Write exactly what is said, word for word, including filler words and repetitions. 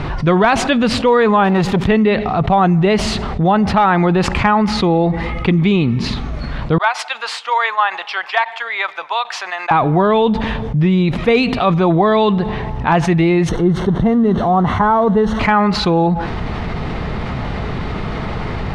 The rest of the storyline is dependent upon this one time where this council convenes. The rest of the storyline, the trajectory of the books and in that world, the fate of the world as it is, is dependent on how this council